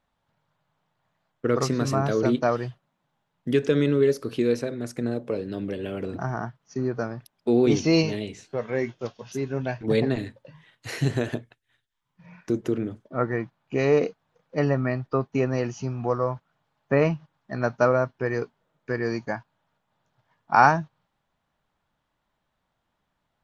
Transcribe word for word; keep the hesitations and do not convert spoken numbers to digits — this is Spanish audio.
Próxima Próxima Centauri. Centauri. Yo también hubiera escogido esa más que nada por el nombre, la verdad. Ajá, sí, yo también. Y Uy, sí, nice. correcto, por fin una. Buena. Tu turno. Ok, ¿qué elemento tiene el símbolo P en la tabla perio- periódica? A,